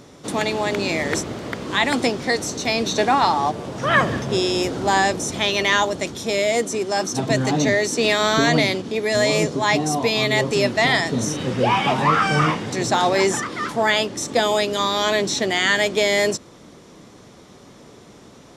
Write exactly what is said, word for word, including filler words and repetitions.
twenty-one years. I don't think Kurt's changed at all. He loves hanging out with the kids. He loves to put the jersey on, and he really likes being at the events. There's always pranks going on and shenanigans.